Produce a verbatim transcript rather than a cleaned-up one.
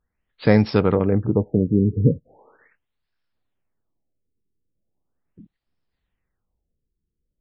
senza però le imputazioni chimiche.